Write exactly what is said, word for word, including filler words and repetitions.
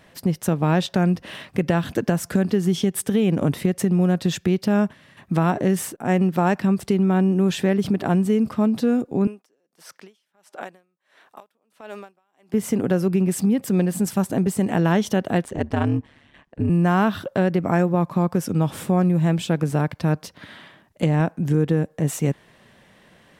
nicht zur Wahl stand, gedacht, das könnte sich jetzt drehen. Und vierzehn Monate später war es ein Wahlkampf, den man nur schwerlich mit ansehen konnte. Und es glich fast einem Autounfall. Und man war ein bisschen, oder so ging es mir zumindest, fast ein bisschen erleichtert, als er dann nach äh, dem Iowa Caucus und noch vor New Hampshire gesagt hat, er würde es jetzt